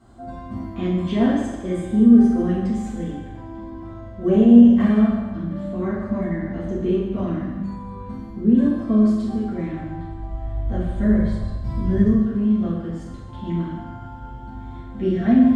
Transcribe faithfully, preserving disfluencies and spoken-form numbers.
And just as he was going to sleep, way out on the far corner of the big barn, real close to the ground, the first little green locust came up. Behind